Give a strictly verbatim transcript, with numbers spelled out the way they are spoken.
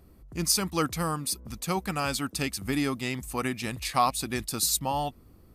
In simpler terms, the tokenizer takes video game footage and chops it into small,